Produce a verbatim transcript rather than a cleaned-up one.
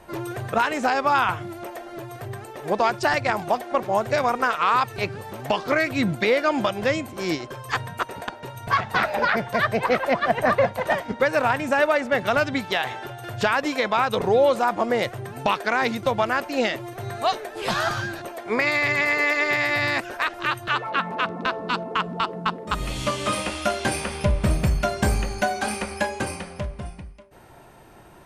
रानी साहिबा, वो तो अच्छा है कि हम वक्त पर पहुंच गए, वरना आप एक बकरे की बेगम बन गई थी। वैसे रानी साहिबा, इसमें गलत भी क्या है? शादी के बाद रोज आप हमें बकरा ही तो बनाती हैं। मैं